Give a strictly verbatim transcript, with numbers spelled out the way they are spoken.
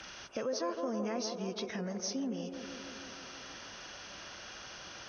It was awfully nice of you to come and see me.